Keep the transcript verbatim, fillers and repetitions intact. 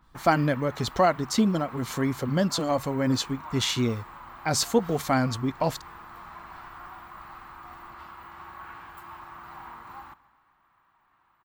The Fan Network is proudly teaming up with Free for Mental Health Awareness Week this year. As football fans, we often